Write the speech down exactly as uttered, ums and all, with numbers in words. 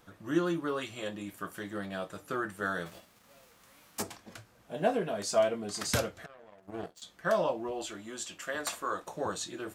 Really, really handy for figuring out the third variable. Another nice item is a set of parallel rules. Parallel rules are used to transfer a course either